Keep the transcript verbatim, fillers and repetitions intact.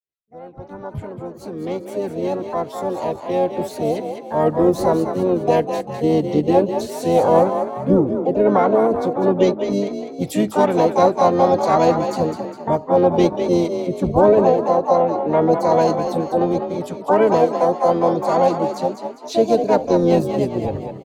Then প্রথম option বলছে makes a real person appear to say or do something that they didn't say or do. এটার মানে হচ্ছে কোনো ব্যক্তি কিছুই করে নাই তাও তার নামে চালাই দিচ্ছেন, বা কোনো ব্যক্তি কিছু বলে নাই তাও তার নামে চালাই দিচ্ছেন, কোনো ব্যক্তি কিছু করে নাই তাও তার নামে চালাই দিচ্ছেন, সেক্ষেত্রে আপনি yes দিয়ে দিবেন।